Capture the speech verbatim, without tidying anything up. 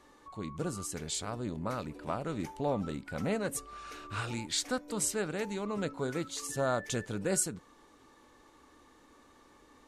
koji brzo se rešavaju mali kvarovi, plombe i kamenac, ali šta to sve vredi onome koje već sa četrdeset